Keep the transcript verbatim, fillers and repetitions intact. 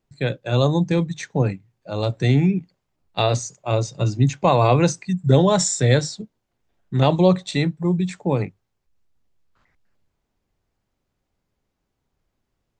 Porque ela não tem o Bitcoin. Ela tem as, as, as vinte palavras que dão acesso na blockchain para o Bitcoin.